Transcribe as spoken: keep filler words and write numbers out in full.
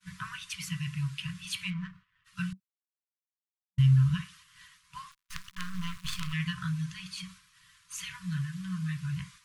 Ama hiçbir sebep yokken, hiçbirinden önemliyorlar. Bu tıptan ve bir şeylerden anladığı için serumların normal böyle